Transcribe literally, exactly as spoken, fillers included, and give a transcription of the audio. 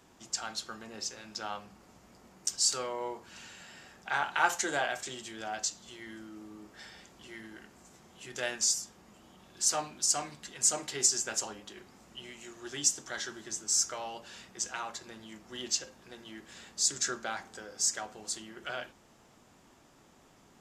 beat times per minute. And um, so uh, after that, after you do that, you you you then some some in some cases that's all you do. You you release the pressure because the skull is out, and then you re and then you suture back the scalpel. So you uh,